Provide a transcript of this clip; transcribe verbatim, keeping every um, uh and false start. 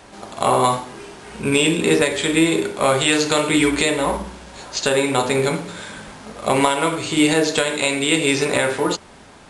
Uh, Neil is actually, uh, he has gone to U K now, studying in Nottingham. Uh, Manav, he has joined N D A, he is in Air Force.